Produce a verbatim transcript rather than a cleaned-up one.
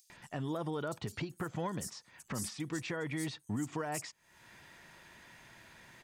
and level it up to peak performance from superchargers, roof racks,